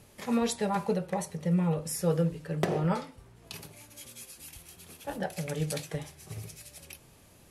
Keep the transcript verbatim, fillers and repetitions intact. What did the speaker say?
Pa možete ovako da pospete malo sodom bikarbonom, pa da oribate